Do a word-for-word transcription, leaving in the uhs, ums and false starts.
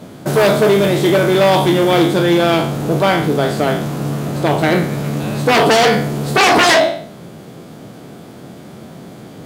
The first twenty minutes you're going to be laughing your way to the, uh, the bank, as they say. Stop him. Stop him. Stop it!